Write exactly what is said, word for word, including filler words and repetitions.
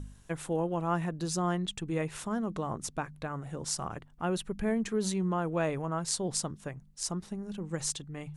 Therefore, what I had designed to be a final glance back down the hillside, I was preparing to resume my way when I saw something, something that arrested me.